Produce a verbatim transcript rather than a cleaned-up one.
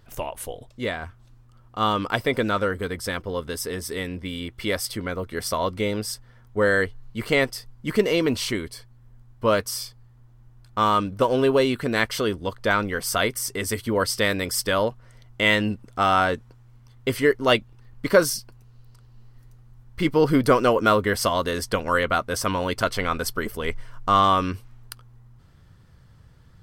thoughtful. Yeah. Um, I think another good example of this is in the P S two Metal Gear Solid games, where you can't you can aim and shoot, but um, the only way you can actually look down your sights is if you are standing still, and uh, if you're like because. People who don't know what Metal Gear Solid is, don't worry about this. I'm only touching on this briefly. Um,